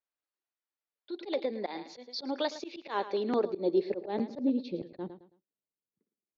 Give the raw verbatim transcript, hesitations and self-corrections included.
Tutte le tendenze sono classificate in ordine di frequenza di ricerca.